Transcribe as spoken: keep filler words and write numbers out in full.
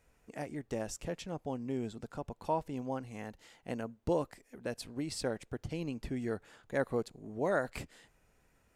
at your desk, catching up on news with a cup of coffee in one hand and a book that's research pertaining to your, air quotes, work,